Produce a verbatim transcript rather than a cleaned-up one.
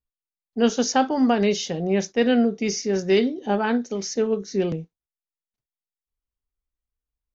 No se sap on va néixer ni es tenen notícies d'ell abans del seu exili.